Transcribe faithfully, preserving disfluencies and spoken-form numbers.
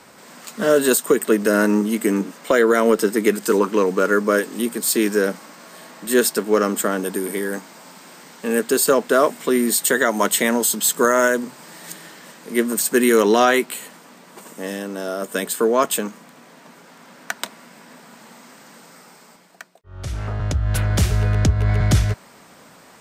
Uh, just quickly done. You can play around with it to get it to look a little better, but you can see the gist of what I'm trying to do here. And if this helped out, please check out my channel, subscribe, give this video a like, and uh, thanks for watching.